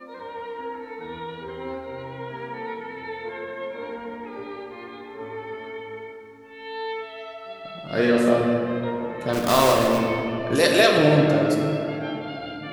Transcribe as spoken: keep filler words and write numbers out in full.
ايوه فاهم. كان اه يعني لا- لعبه ممتع بصراحة.